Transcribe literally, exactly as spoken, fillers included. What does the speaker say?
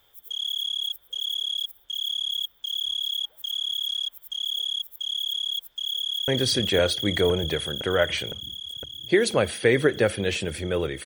To suggest we go in a different direction. Here's my favorite definition of humility.